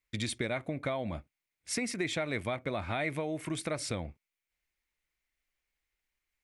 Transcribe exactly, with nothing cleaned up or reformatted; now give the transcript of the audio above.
de esperar com calma, sem se deixar levar pela raiva ou frustração.